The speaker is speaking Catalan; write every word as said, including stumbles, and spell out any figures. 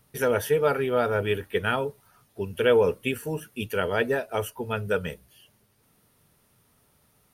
Des de la seva arribada a Birkenau contreu el tifus i treballa als comandaments.